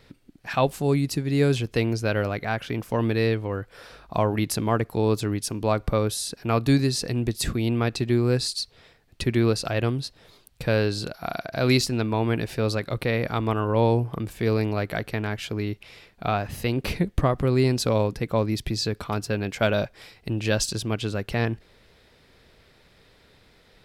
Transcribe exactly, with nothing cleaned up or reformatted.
helpful YouTube videos or things that are like actually informative, or I'll read some articles or read some blog posts, and I'll do this in between my to-do lists, to-do list items, because uh, at least in the moment it feels like, okay, I'm on a roll, I'm feeling like I can actually uh, think properly, and so I'll take all these pieces of content and try to ingest as much as I can.